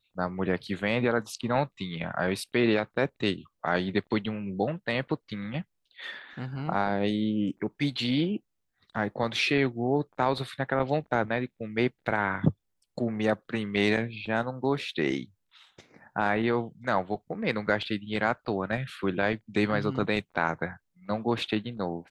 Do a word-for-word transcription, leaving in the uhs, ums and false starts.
da mulher que vende, ela disse que não tinha. Aí eu esperei até ter. Aí depois de um bom tempo tinha. Uhum. Aí eu pedi, aí quando chegou, tal, eu fui naquela vontade, né, de comer pra comer a primeira, já não gostei. Aí eu, não, vou comer, não gastei dinheiro à toa, né? Fui lá e dei mais outra Uhum. dentada. Não gostei de novo.